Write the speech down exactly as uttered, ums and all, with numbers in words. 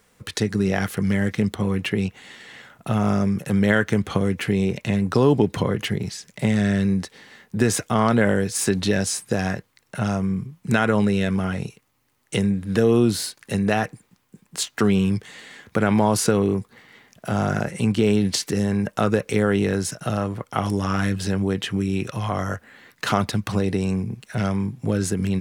particularly Afro-American poetry, um, American poetry, and global poetries. And this honor suggests that um, not only am I in those in that stream, but I'm also uh, engaged in other areas of our lives in which we are contemplating um, what does it mean